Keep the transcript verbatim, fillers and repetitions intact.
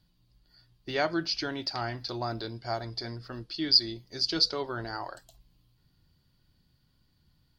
The average journey time to London Paddington from Pewsey is just over an hour.